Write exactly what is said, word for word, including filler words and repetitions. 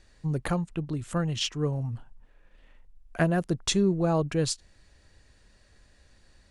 the comfortably furnished room, and at the two well-dressed